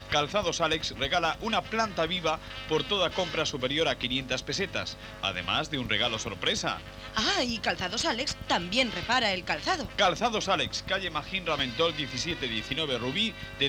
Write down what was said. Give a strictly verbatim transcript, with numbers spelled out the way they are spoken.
Calzados Alex regala una planta viva por toda compra superior a quinientas pesetas, además de un regalo sorpresa. Ah, y Calzados Alex también repara el calzado. Calzados Alex, calle Magín Ramentol diecisiete diecinueve Rubí,